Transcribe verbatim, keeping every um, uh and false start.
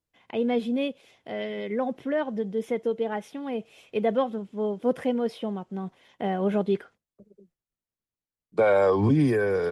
à imaginer, heu, l'ampleur de de cette opération et et d'abord v vo votre émotion maintenant, heu, aujourd'hui q Bah oui, heu